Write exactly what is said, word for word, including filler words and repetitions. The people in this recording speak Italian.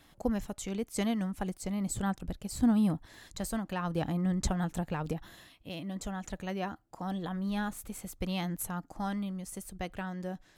come faccio io lezione non fa lezione nessun altro, perché sono io, cioè sono Claudia e non c'è un'altra Claudia, e non c'è un'altra Claudia con la mia stessa esperienza, con il mio stesso background